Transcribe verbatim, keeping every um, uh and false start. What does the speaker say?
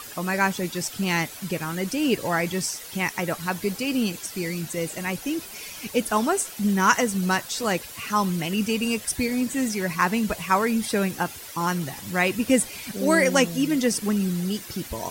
oh my gosh, I just can't get on a date, or I just can't, I don't have good dating experiences. And I think it's almost not as much like how many dating experiences you're having, but how are you showing up on them, right? Because, or like even just when you meet people,